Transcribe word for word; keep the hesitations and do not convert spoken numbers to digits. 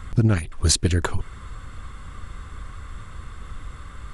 The night was bitter cold.